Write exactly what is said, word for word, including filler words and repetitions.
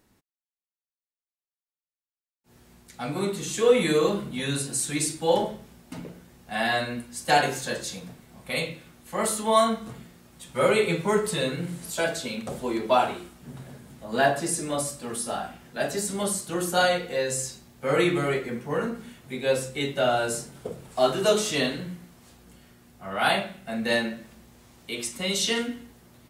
I'm going to show you use Swiss ball and static stretching. Okay, first one, it's very important stretching for your body. Latissimus dorsi. Latissimus dorsi is very very important because it does adduction, all right, and then extension